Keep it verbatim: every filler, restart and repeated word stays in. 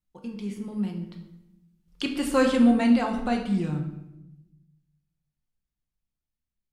in diesem Moment. Gibt es solche Momente auch bei dir?